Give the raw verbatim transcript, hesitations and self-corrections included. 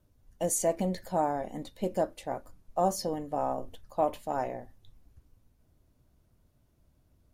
A second car and pickup truck, also involved, caught fire.